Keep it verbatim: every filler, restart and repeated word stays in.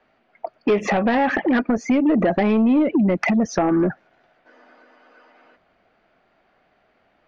Il s'avère impossible de réunir une telle somme.